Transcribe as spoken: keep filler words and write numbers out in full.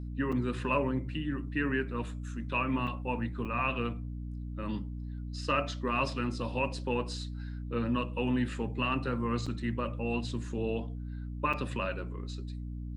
during the flowering per- period of Phytoima orbiculare. Um, such grasslands are hotspots uh, not only for plant diversity, but also for butterfly diversity.